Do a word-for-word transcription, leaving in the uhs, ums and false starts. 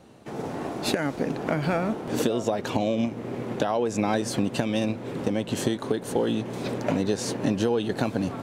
Shopping, uh-huh. It feels like home. They're always nice when you come in. They make you food quick for you, and they just enjoy your company.